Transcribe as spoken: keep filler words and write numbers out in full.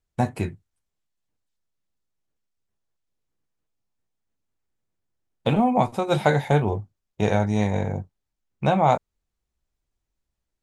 تأكد. إن هو معتدل حاجة حلوة يعني. نعم.